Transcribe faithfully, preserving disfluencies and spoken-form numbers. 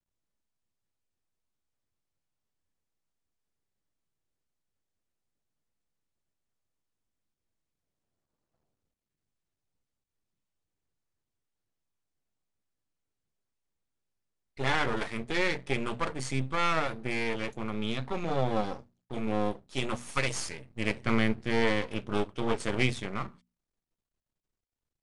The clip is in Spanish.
Claro, la gente que no participa de la economía como, como quien ofrece directamente el producto o el servicio, ¿no?